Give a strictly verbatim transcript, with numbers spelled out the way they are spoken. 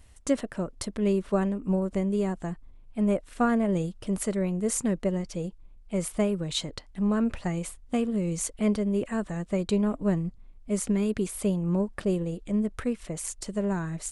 difficult to believe one more than the other, and that finally, considering this nobility as they wish it, in one place they lose and in the other they do not win, as may be seen more clearly in the preface to the Lives.